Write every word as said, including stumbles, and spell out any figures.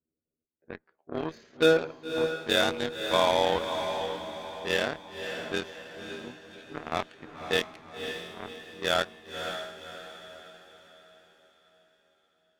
Große, moderne Bauten. Werk des belgischen Architekten Hans Jacob.